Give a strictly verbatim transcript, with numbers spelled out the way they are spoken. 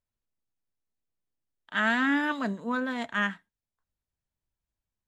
อ่าเหมือนอ้วนเลยอ่ะ